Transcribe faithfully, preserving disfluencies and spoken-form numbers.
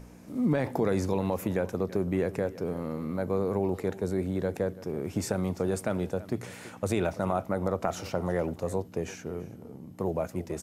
Mekkora izgalommal figyelted a többieket, meg a róluk érkező híreket, hiszen, mint ahogy ezt említettük, az élet nem állt meg, mert a társaság meg elutazott, és próbált vitéz